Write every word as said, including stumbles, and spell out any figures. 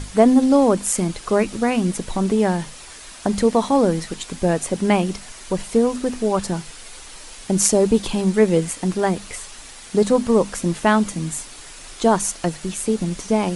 Then the Lord sent great rains upon the earth, until the hollows which the birds had made were filled with water, and so became rivers and lakes, little brooks and fountains, just as we see them today.